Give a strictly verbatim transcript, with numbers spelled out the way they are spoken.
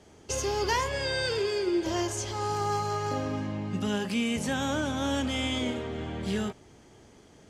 सुगन्ध छ बगिजाने यो